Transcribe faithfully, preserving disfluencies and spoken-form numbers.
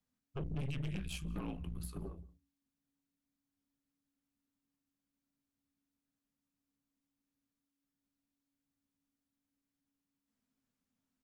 Çok ilginç gelişmeler oldu mesela.